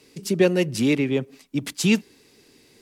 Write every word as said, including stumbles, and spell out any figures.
тебя на дереве, и птицы